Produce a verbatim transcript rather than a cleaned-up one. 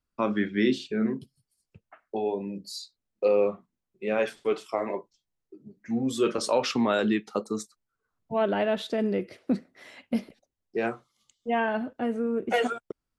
paar Wehwehchen. Und äh, ja, ich wollte fragen, ob du so etwas auch schon mal erlebt hattest. Boah, leider ständig. Ja. Ja, also ich also, habe